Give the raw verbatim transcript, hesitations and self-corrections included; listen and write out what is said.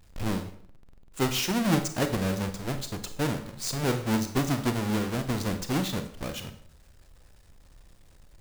Hey, for surely it's agonizing to watch the torment of someone who is busy giving you a representation of pleasure.